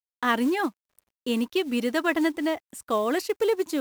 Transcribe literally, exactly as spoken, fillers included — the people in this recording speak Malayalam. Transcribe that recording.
അറിഞ്ഞോ, എനിക്ക് ബിരുദ പഠനത്തിന് സ്കോളർഷിപ്പ് ലഭിച്ചു.